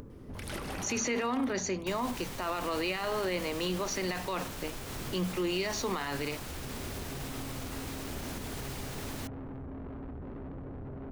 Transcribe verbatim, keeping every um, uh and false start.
Cicerón reseñó que estaba rodeado de enemigos en la corte, incluida su madre.